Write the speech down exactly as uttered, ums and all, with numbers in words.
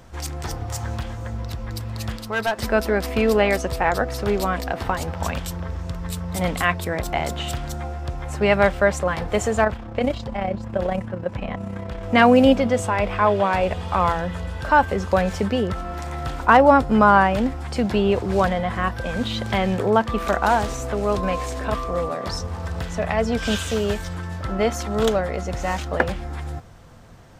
We're about to go through a few layers of fabric, so we want a fine point and an accurate edge. So we have our first line. This is our finished edge, the length of the pant. Now we need to decide how wide our cuff is going to be. I want mine to be one and a half inch, and lucky for us, the world makes cuff rulers. So as you can see, this ruler is exactly